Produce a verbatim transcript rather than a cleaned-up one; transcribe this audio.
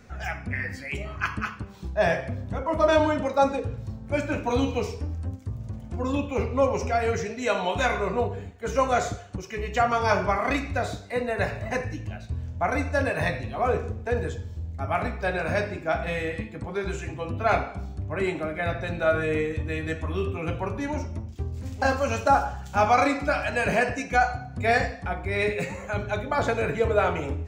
Que sí. eh, pois tamén é moi importante estes produtos produtos novos que hai hoxe en día, modernos, non? Que son as, os que lle chaman as barritas energéticas. Barrita energética, vale? Entendes? A barrita energética eh, que podedes encontrar por aí en calquera tenda de, de, de produtos deportivos. E depois está a barrita energética que é a que, a, a que máis energía me dá a mí.